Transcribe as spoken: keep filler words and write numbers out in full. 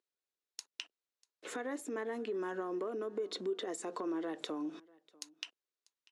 Faras ma rangi ma rombo nobet but asako maratong'.